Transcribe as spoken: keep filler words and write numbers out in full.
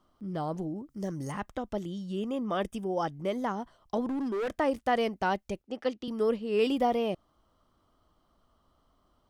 ನಾವು ನಮ್ ಲ್ಯಾಪ್ಟಾಪಲ್ಲಿ ಏನೇನ್ ಮಾಡ್ತೀವೋ ಅದ್ನೆಲ್ಲ ಅವ್ರು ನೋಡ್ತಾ ಇರ್ತಾರೆ ಅಂತ ಟೆಕ್ನಿಕಲ್ ಟೀಮ್ನೋರ್ ಹೇಳಿದಾರೆ.